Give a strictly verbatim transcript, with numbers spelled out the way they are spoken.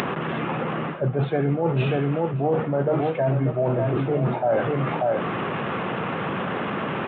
At the ceremony, ceremony both medals can be worn at the same time.